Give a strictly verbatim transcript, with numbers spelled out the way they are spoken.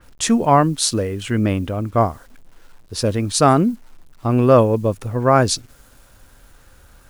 two armed slaves remained on guard. The setting sun hung low above the horizon.